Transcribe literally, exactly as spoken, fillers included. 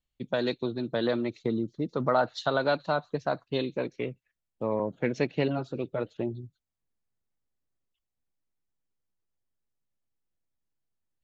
कि पहले कुछ दिन पहले हमने खेली थी तो बड़ा अच्छा लगा था आपके साथ खेल करके, तो फिर से खेलना शुरू करते हैं।